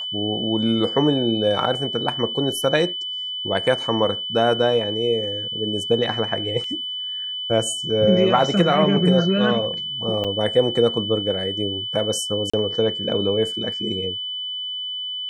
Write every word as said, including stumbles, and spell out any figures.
و- واللحوم اللي عارف انت اللحمه تكون اتسلقت وبعد كده اتحمرت، ده ده يعني ايه بالنسبه لي احلى حاجه يعني. بس آه، دي بعد احسن كده اه حاجة ممكن أ- بالنسبة لك؟ اه اه بعد كده ممكن اكل برجر عادي وبتاع، بس هو زي ما قلت لك الاولويه في الاكل ايه يعني.